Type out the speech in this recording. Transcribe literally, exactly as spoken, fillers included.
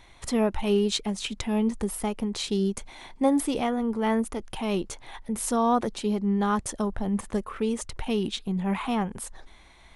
After a page, as she turned the second sheet, Nancy Ellen glanced at Kate and saw that she had not opened the creased page in her hands.